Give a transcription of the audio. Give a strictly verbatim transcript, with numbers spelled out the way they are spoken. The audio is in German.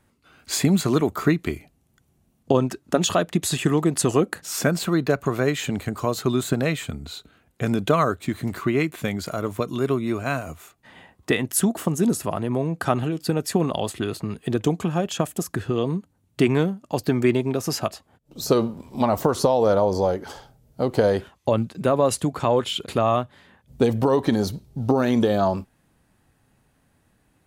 Seems a little creepy. Und dann schreibt die Psychologin zurück: Sensory deprivation can cause hallucinations. In the dark, you can create things out of what little you have. Der Entzug von Sinneswahrnehmung kann Halluzinationen auslösen. In der Dunkelheit schafft das Gehirn Dinge aus dem wenigen, das es hat. So when I first saw that, I was like, okay. Und da war Stu Couch klar. They've broken his brain down.